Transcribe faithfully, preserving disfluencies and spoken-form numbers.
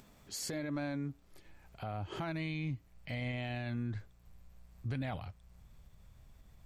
cinnamon, uh, honey, and vanilla.